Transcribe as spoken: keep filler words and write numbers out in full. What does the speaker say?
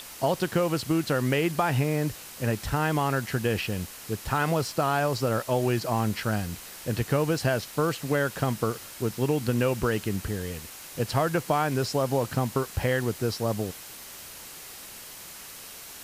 Alta-Covas boots are made by hand in a time-honored tradition with timeless styles that are always on trend. And Tecovas has first wear comfort with little to no break-in period. It's hard to find this level of comfort paired with this level